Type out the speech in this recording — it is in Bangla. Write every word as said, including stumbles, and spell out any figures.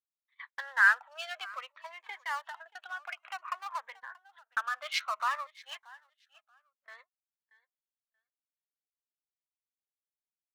না ঘুমিয়ে যদি পরীক্ষা দিতে চাও তাহলে তো তোমার পরীক্ষা ভালো হবে না। আমাদের সবার উচিত হুম,